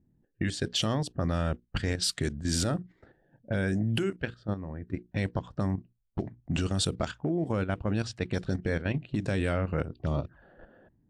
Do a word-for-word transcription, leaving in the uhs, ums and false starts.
J'ai eu cette chance pendant presque dix ans. Euh, deux personnes ont été importantes pour, durant ce parcours. La première, c'était Catherine Perrin, qui est d'ailleurs euh, dans